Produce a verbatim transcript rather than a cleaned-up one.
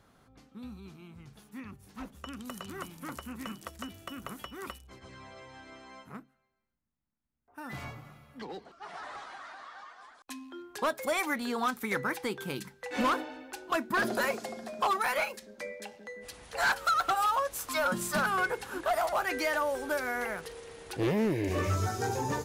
What flavor do you want for your birthday cake? What? My birthday? Already? No, it's too soon! I don't want to get older! Mm.